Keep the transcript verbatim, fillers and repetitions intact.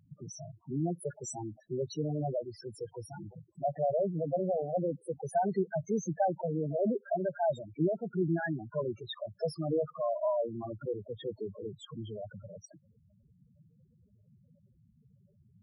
non circosante, invece non magari sul circosante. Dakle, već da država vode circosanti, a ti si taj koji je vodi, onda kažem, iako priznanje političko, to smo rijetko imali prilike čuti u političkom životu Hrvatske.